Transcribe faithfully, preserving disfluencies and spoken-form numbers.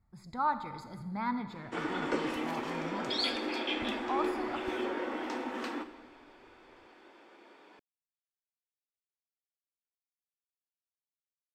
with Dodgers as manager of their baseball analytics. He also appeared